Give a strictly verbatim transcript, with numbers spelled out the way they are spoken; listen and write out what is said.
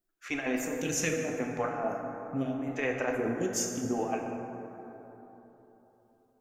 Finalizó tercero la temporada, nuevamente detrás de Woods y Duval.